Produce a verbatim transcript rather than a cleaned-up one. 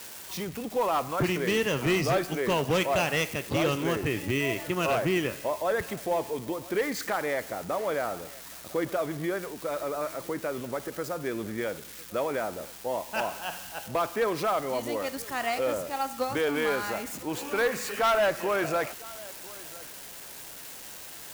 Tinha tudo colado, nós Primeira três. vez nós o três. cowboy olha, careca aqui, ó, numa T V. Que maravilha. Olha, olha que foto, do, três careca, dá uma olhada. A coitada, Viviane, a, a, a coitada, não vai ter pesadelo, Viviane. Dá uma olhada. Ó, ó. Bateu já, meu Dizem amor? Dizem que é dos carecas é. que elas gostam Beleza. mais. Os três carecões aqui.